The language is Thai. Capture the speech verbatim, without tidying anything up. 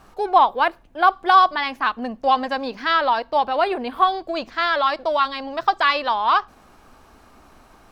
กูบอกว่ารอบๆแมลงสาบหนึ่งตัวมันจะมีอีกห้าร้อยตัวแปลว่าอยู่ในห้องกูอีกห้าร้อยตัวไงมึงไม่เข้าใจหรอ